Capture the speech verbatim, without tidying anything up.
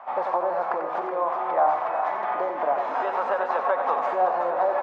Es por eso que el frío ya entra. Empieza a hacer ese efecto. Empieza a hacer efecto.